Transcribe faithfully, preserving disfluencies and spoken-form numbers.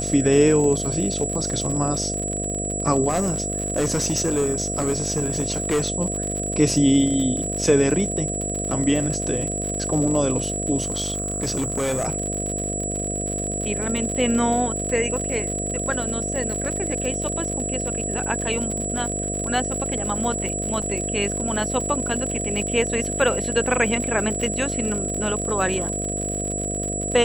fideos o así, sopas que son más aguadas, a esas sí se les, a veces se les echa queso, que si se derrite, también este es como uno de los usos que se le puede dar. Y realmente no, te digo que, bueno, no sé, no creo que si aquí hay sopas con queso, aquí, acá hay una, una sopa que se llama mote, mote, que es como una sopa, un caldo que tiene queso y eso, pero eso es de otra región que realmente yo sí no, no lo probaría.